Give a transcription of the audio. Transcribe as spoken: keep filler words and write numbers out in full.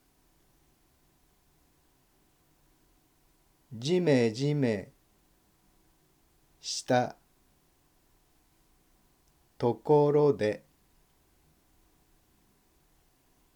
じめじめしたところで